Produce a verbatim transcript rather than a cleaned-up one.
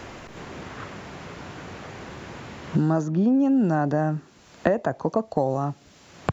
мозги не надо это coca cola